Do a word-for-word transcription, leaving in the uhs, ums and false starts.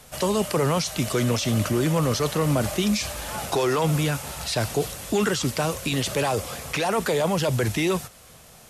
Todo pronóstico, y nos incluimos nosotros, Martín, Colombia sacó un resultado inesperado. Claro que habíamos advertido